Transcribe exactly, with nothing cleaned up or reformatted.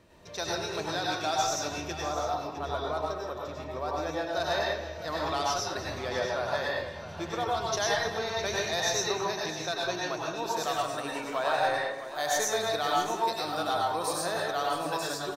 चंदनी महिला विकास समिति के द्वारा अंगूठा लगवाकर पर्ची निकलवा दिया जाता है एवं राशन नहीं दिया जाता है। पिपरा पंचायत में कई ऐसे लोग हैं जिनका कई महीनों से राशन नहीं मिल पाया है। ऐसे में ग्रामीणों के अंदर आक्रोश है। ग्रामीणों ने